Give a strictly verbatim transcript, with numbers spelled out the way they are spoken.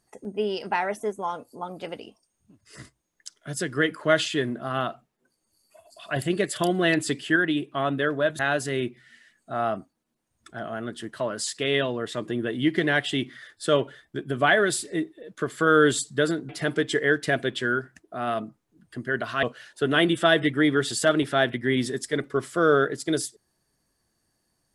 the virus's long longevity? That's a great question. Uh, I think it's Homeland Security on their website has a, um, I don't know what you would call it, a scale or something that you can actually, so the, the virus it prefers, doesn't temperature, air temperature um, compared to high. So ninety-five degree versus seventy-five degrees, it's going to prefer, it's going to